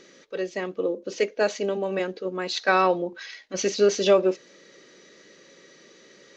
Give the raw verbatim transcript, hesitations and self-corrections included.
Por exemplo, você que está assim num momento mais calmo, não sei se você já ouviu